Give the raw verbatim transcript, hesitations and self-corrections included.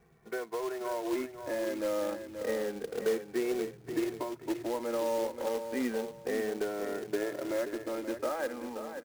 been voting all week, and uh, and they've seen these folks performing all all season, and uh, America's going to decide who